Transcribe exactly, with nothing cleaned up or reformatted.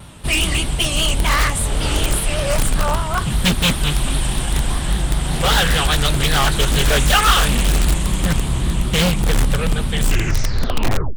Pilipinas, misis ko. Mahal naman ang binastos nila dyan. Eh, katron na pisis.